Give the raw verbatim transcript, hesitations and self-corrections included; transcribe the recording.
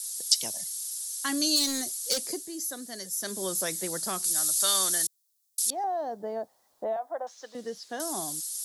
together? I mean, it could be something as simple as like they were talking on the phone and yeah, they they offered us to do this film.